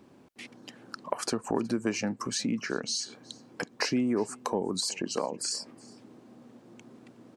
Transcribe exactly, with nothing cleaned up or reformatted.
After four division procedures, a tree of codes results.